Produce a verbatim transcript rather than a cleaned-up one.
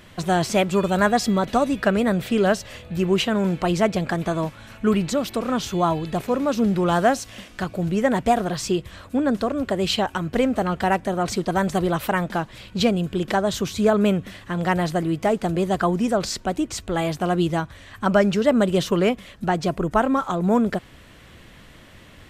Les de ceps ordenades metòdicament en files dibuixen un paisatge encantador. L'horitzó es torna suau, de formes ondulades que conviden a perdre-s'hi. Un entorn que deixa empremta en el caràcter dels ciutadans de Vilafranca, gent implicada socialment, amb ganes de lluitar i també de gaudir dels petits plaers de la vida. Amb en Josep Maria Soler vaig apropar-me al món que